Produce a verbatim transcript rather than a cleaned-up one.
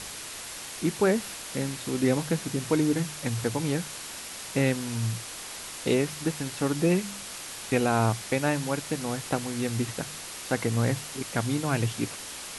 Y pues, en su, digamos que en su tiempo libre, entre comillas, em, es defensor de que la pena de muerte no está muy bien vista, o sea, que no es el camino a elegir.